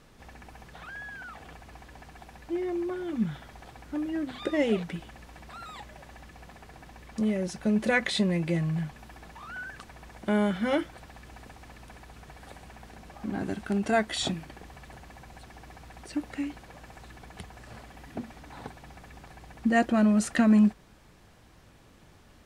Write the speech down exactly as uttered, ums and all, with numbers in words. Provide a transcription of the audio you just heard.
Yeah, mama, I'm your baby. Yes, contraction again. Uh-huh. Another contraction. It's okay. That one was coming